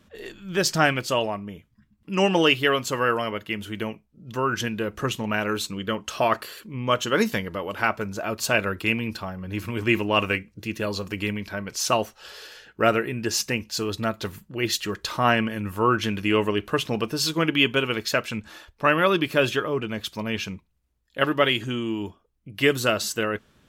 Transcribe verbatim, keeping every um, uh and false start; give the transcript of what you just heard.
this time it's all on me. Normally here on So Very Wrong About Games, we don't verge into personal matters and we don't talk much of anything about what happens outside our gaming time. And even we leave a lot of the details of the gaming time itself rather indistinct so as not to waste your time and verge into the overly personal. But this is going to be a bit of an exception, primarily because you're owed an explanation. Everybody who gives us their